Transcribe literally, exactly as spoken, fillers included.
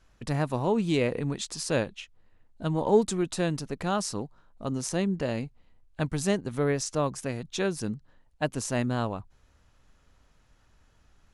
to have a whole year in which to search, and were all to return to the castle on the same day and present the various dogs they had chosen at the same hour.